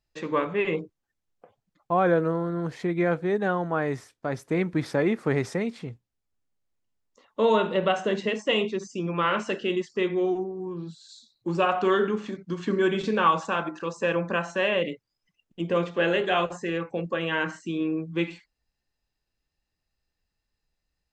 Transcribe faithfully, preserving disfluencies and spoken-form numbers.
Chegou a ver? Olha, não, não cheguei a ver não, mas faz tempo isso aí? Foi recente? Ou é, é bastante recente, assim. O massa é que eles pegou os, os atores do, fi- do filme original, sabe? Trouxeram pra série. Então, tipo, é legal você acompanhar, assim, ver que